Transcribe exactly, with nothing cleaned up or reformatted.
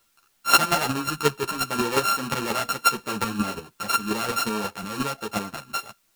Sona la música feta amb balladors que han rellevat tot el del mòdul, que seguirà la seua panella tota la dansa.